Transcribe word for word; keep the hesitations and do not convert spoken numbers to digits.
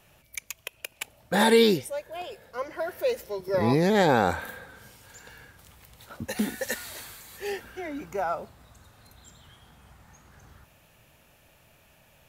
Maddie! It's like, wait, I'm her faithful girl. Yeah. Here you go.